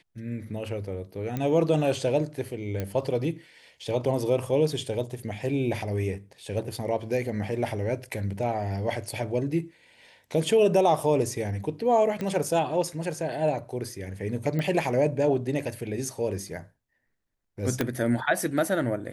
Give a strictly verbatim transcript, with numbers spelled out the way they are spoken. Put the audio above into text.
مم، اتناشر تلتاشر. انا برضو انا اشتغلت في الفتره دي، اشتغلت وانا صغير خالص، اشتغلت في محل حلويات. اشتغلت في سنه رابعه ابتدائي، كان محل حلويات كان بتاع واحد صاحب والدي. كان شغل دلع خالص يعني. كنت بقى اروح اتناشر ساعه او اتناشر ساعه قاعد على الكرسي يعني، فاهمني. كانت محل حلويات بقى، والدنيا كانت في اللذيذ خالص يعني. بس كنت بت- محاسب مثلا ولا